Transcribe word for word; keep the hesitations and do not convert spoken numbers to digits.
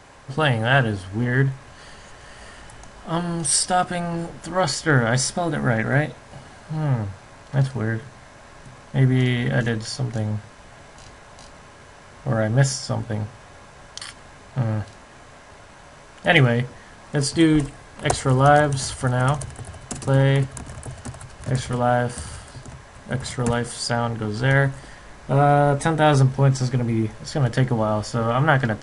Playing that is weird. Um, stopping thruster. I spelled it right, right? Hmm, that's weird. Maybe I did something, or I missed something. Hmm. Anyway, let's do extra lives for now. Play extra life. Extra life sound goes there. Uh, ten thousand points is gonna be. It's gonna take a while, so I'm not gonna